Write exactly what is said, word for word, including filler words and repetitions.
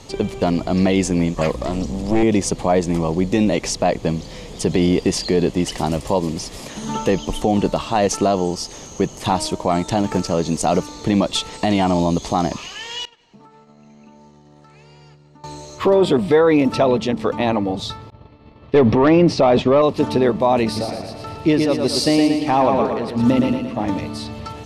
Have done amazingly well and really surprisingly well. We didn't expect them to be this good at these kind of problems. They've performed at the highest levels with tasks requiring technical intelligence out of pretty much any animal on the planet. Crows are very intelligent for animals. Their brain size relative to their body size is of the same caliber as many primates.